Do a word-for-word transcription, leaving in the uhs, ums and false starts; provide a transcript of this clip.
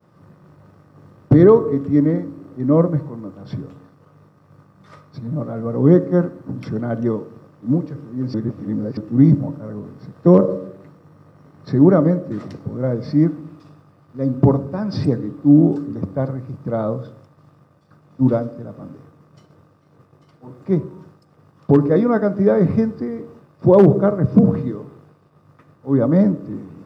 pero que tiene enormes connotaciones. Señor Álvaro Becker, funcionario de mucha experiencia en el turismo a cargo del sector, seguramente podrá decir la importancia que tuvo el estar registrados durante la pandemia. ¿Por qué? Porque hay una cantidad de gente que fue a buscar refugio, obviamente,